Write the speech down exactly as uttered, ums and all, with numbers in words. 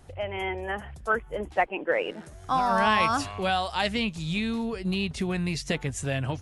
and in first and second grade. All right. Well, I think you need to win these tickets then. Hopefully